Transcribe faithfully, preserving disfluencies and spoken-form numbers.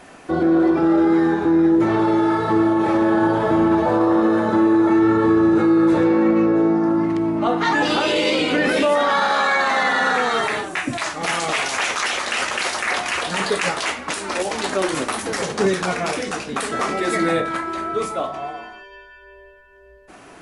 どうですか？